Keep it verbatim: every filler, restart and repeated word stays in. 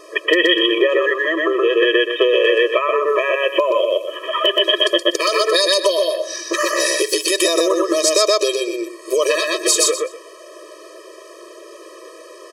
You gotta remember that it's, uh, it's not a bad ball. Not a bad ball. If you get that order messed up, then what happens?